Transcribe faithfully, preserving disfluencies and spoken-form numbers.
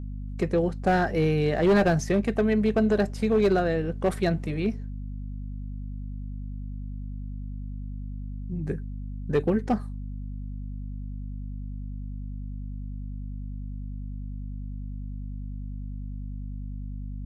que te gusta. Eh, hay una canción que también vi cuando eras chico, que es la del Coffee and T V. De, de culto.